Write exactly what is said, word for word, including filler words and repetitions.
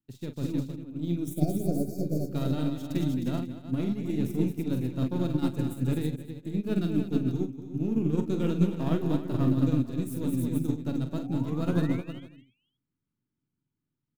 ಕಶ್ಯಪನು, ನೀನು ಸಾವಿರ ವರ್ಷಗಳ ಕಾಲ ನಿಷ್ಠೆಯಿಂದ ಮೈಲಿಗೆಯ ಸೋಂಕಿಲ್ಲದೆ ತಪವನ್ನಾಚರಿಸಿದರೆ ಇಂದ್ರನನ್ನು ಕೊಂದು ಮೂರು ಲೋಕಗಳನ್ನು ಆಳುವಂತಹ ಮಗನು ಜನಿಸುವನು ಎಂದು ತನ್ನ ಪತ್ನಿಗೆ ವರವನ್ನು